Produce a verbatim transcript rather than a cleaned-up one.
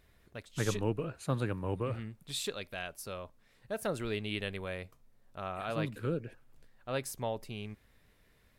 like like shit. a MOBA. Sounds like a MOBA. Mm-hmm. Just shit like that. So that sounds really neat. Anyway, uh, I like good. I like small team.